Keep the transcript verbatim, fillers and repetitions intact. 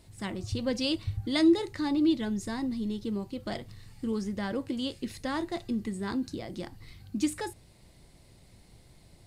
साढ़े छह बजे लंगर खाने में रमजान महीने के मौके पर रोजेदारों के लिए इफ्तार का इंतजाम किया गया, जिसका